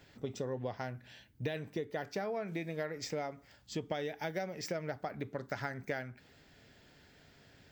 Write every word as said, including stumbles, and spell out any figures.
pencerobohan dan kekacauan di negara Islam supaya agama Islam dapat dipertahankan.